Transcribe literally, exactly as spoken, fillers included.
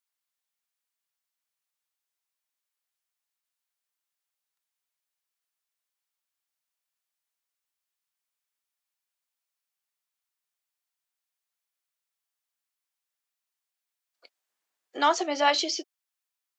Nossa, mas eu acho isso